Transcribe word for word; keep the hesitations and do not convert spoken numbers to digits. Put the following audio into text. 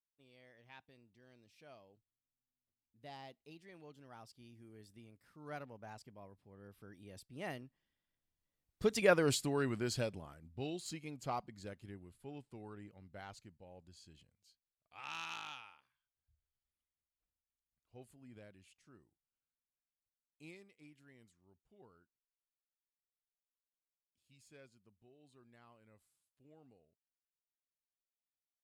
the air, it happened during the show, that Adrian Wojnarowski, who is the incredible basketball reporter for E S P N, put together a story with this headline: Bulls seeking top executive with full authority on basketball decisions. Ah! Hopefully that is true. In Adrian's report, he says that the Bulls are now in a formal